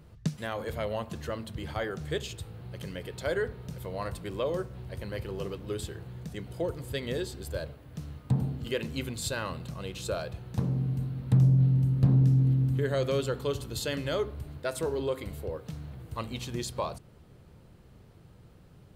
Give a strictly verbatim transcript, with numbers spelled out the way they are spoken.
Now, if I want the drum to be higher pitched, I can make it tighter. If I want it to be lower, I can make it a little bit looser. The important thing is, is that you get an even sound on each side. Hear how those are close to the same note? That's what we're looking for on each of these spots.